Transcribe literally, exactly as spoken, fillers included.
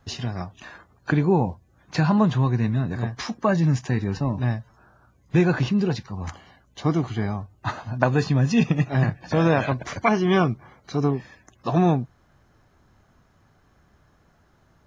싫어요. 그리고 제가 한번 좋아하게 되면 약간 네. 푹 빠지는 스타일이어서 네. 내가 그 힘들어질까봐. 저도 그래요. 나보다 심하지? 네. 저도 약간 푹 빠지면 저도 너무